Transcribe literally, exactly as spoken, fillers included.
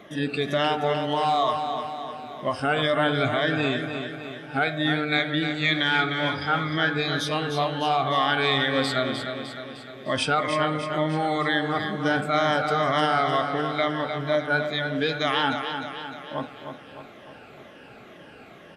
كتاب الله وخير الهدي هدي نبينا محمد صلى الله عليه وسلم وشر الأمور محدثاتها وكل محدثة بدعة